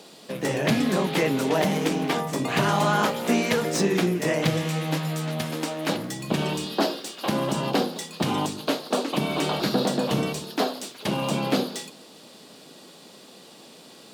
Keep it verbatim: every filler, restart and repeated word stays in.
There ain't no getting away from how I feel today.